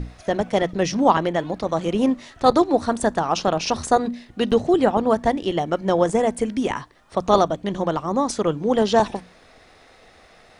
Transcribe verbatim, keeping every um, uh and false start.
تمكنت مجموعة من المتظاهرين تضم خمسة عشر شخصا بالدخول عنوة إلى مبنى وزارة البيئة، فطلبت منهم العناصر المولجة